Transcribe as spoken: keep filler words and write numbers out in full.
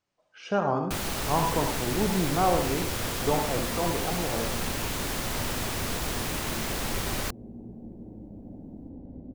Sharon rencontre Woody Mahoney dont elle tombe amoureuse.